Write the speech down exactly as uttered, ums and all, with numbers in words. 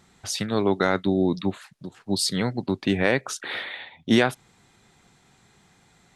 assim no lugar do, do, do focinho do T-Rex. E